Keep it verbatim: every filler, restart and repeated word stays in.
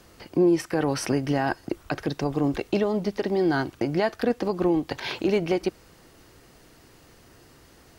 низкорослый для открытого грунта, или он детерминантный для открытого грунта, или для